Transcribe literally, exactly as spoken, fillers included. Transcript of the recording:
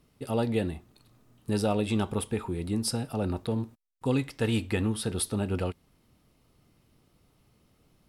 ale geny. Nezáleží na prospěchu jedince, ale na tom, kolik kterých genů se dostane do dalšího.